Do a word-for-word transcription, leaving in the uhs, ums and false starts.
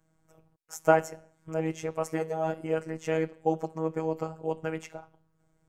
Кстати, наличие последнего и отличает опытного пилота от новичка.